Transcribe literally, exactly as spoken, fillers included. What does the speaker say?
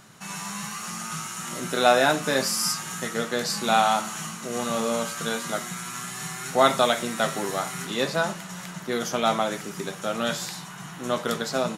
Entre la de antes, que creo que es la uno, dos, tres, la cuarta o la quinta curva, y esa, creo que son las más difíciles, pero no es, no creo que sea donde